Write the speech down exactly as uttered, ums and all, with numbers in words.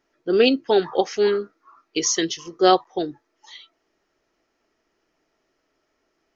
The main pump, often a centrifugal pump.